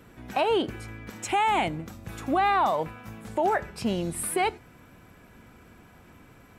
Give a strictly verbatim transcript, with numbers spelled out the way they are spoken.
eight, ten, twelve, fourteen, six,